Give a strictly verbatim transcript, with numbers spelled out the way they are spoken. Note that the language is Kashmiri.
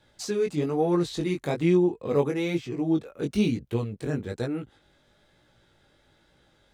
سۭتۍ یِنہٕ وول سری کدیورو گنیش روٗد أتی دۄن ترٛٮ۪ن رٮ۪تن